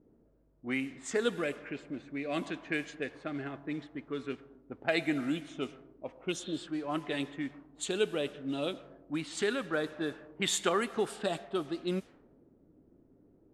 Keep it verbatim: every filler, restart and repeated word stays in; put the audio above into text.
We celebrate Christmas. We aren't a church that somehow thinks because of the pagan roots of, of Christmas we aren't going to celebrate it. No, we celebrate the historical fact of the